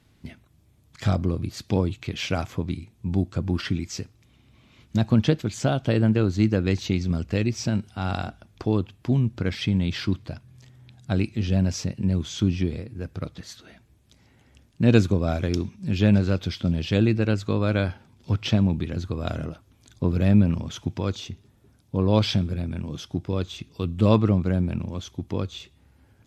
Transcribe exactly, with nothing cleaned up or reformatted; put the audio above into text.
Kablovi, spojke, šrafovi, buka, bušilice. Nakon četvrt sata jedan deo zida već je izmalterisan, a pod pun prašine i šuta, ali žena se ne usuđuje da protestuje. Ne razgovaraju, žena zato što ne želi da razgovara. O čemu bi razgovarala? O vremenu, o skupoći, o lošem vremenu, o skupoći, o dobrom vremenu, o skupoći,